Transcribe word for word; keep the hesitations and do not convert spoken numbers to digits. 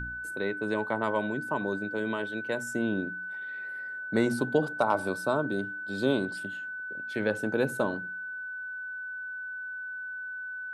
Estreitas, e é um carnaval muito famoso, então eu imagino que é assim, meio insuportável, sabe? De gente, tive essa impressão.